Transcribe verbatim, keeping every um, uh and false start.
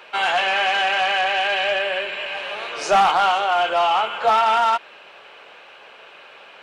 ज़हरा का